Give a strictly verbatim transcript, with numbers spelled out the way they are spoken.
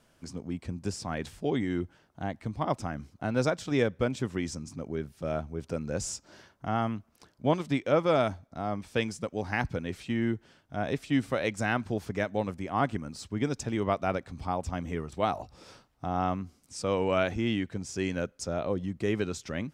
that we can decide for you at compile time. And there's actually a bunch of reasons that we've, uh, we've done this. Um, one of the other um, things that will happen if you, uh, if you, for example, forget one of the arguments, we're going to tell you about that at compile time here as well. Um, so uh, here you can see that, uh, oh, you gave it a string.